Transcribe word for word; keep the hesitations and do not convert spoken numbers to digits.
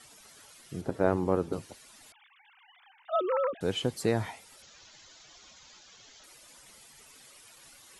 انت فاهم برضه. في ارشاد سياحي.